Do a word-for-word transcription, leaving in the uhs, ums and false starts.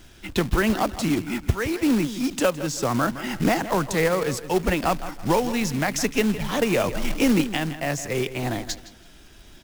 To bring up to you, braving the heat of the summer, Matt Orteo is opening up Rolly's Mexican Patio in the M S A Annex.